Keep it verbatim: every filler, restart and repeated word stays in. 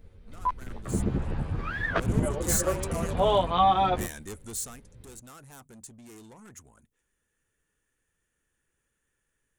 Oh, uh, and if the site does not happen to be a large one,